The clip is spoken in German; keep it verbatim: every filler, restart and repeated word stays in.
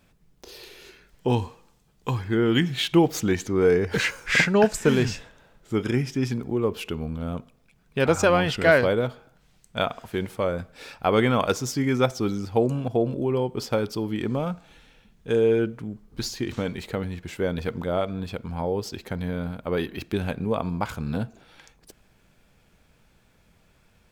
Oh, oh richtig schnurpselig, du, ey. Schnurpselig. So richtig in Urlaubsstimmung, ja. Ja, das ist ah, ja aber eigentlich geil. Freitag. Ja, auf jeden Fall. Aber genau, es ist wie gesagt so, dieses Home, Home-Urlaub ist halt so wie immer. Äh, du bist hier, ich meine, ich kann mich nicht beschweren. Ich habe einen Garten, ich habe ein Haus, ich kann hier, aber ich bin halt nur am Machen, ne?